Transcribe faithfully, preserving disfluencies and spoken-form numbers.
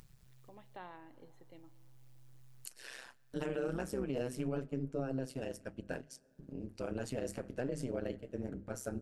¿Cómo está ese tema? La verdad, la seguridad es igual que en todas las ciudades capitales. En todas las ciudades capitales igual hay que tener bastante